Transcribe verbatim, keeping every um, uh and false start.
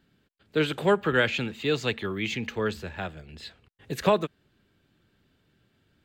There's a chord progression that feels like you're reaching towards the heavens. It's called the